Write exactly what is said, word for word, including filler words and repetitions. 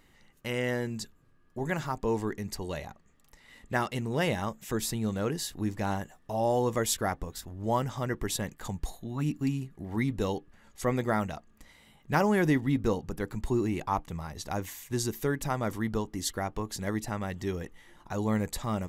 And we're going to hop over into layout. Now in layout, first thing you'll notice, we've got all of our scrapbooks one hundred percent completely rebuilt from the ground up. Not only are they rebuilt, but they're completely optimized. I've this is the third time I've rebuilt these scrapbooks, and every time I do it, I learn a ton